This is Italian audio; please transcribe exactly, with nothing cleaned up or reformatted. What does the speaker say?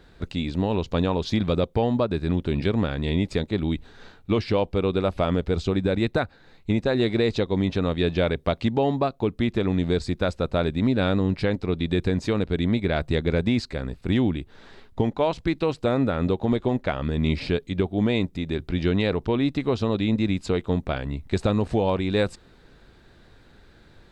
Lo spagnolo Silva da Pomba, detenuto in Germania, inizia anche lui lo sciopero della fame per solidarietà. In Italia e Grecia cominciano a viaggiare pacchi bomba, colpite l'Università Statale di Milano, un centro di detenzione per immigrati a Gradisca, nel Friuli. Con Cospito sta andando come con Kamenisch. I documenti del prigioniero politico sono di indirizzo ai compagni, che stanno fuori le azioni.